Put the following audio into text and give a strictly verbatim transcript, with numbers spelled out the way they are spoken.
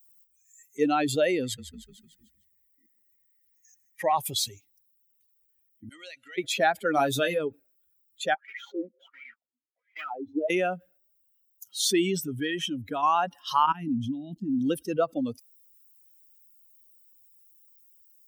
in Isaiah's prophecy. Remember that great chapter in Isaiah, chapter six, when Isaiah sees the vision of God high and exalted and lifted up on the